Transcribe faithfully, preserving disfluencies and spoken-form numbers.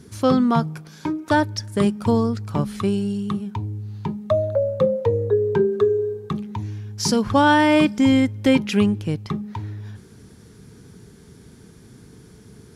muck that they called coffee. So why did they drink it?